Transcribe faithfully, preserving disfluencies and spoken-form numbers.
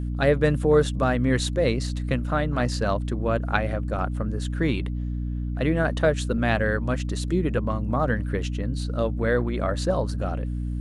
I have been forced by mere space to confine myself to what I have got from this creed. I do not touch the matter much disputed among modern Christians of where we ourselves got it.